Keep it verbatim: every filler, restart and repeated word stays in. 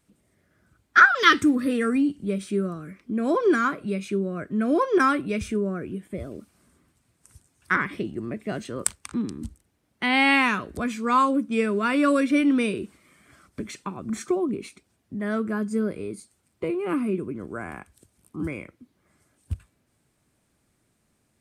I'm not too hairy. Yes, you are. No, I'm not. Yes, you are. No, I'm not. Yes, you are. You failed. I hate you, Michelangelo. Mm. Ow, what's wrong with you? Why are you always hitting me? Because I'm the strongest. No, Godzilla is. Dang it, I hate it when you're right. Man.